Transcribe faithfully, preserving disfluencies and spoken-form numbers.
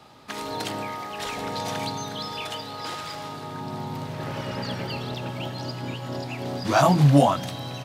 Round one.